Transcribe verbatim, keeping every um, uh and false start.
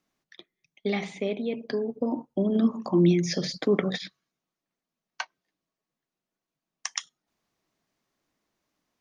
La serie tuvo unos comienzos duros.